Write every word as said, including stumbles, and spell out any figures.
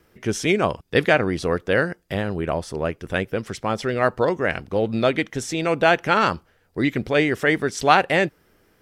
Casino. They've got a resort there, and we'd also like to thank them for sponsoring our program, golden nugget casino dot com, where you can play your favorite slot and